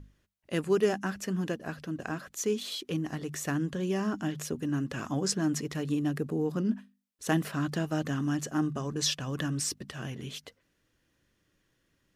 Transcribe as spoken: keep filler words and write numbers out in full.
Er wurde achtzehnhundertachtundachtzig in Alexandria als sogenannter Auslandsitaliener geboren. Sein Vater war damals am Bau des Staudamms beteiligt.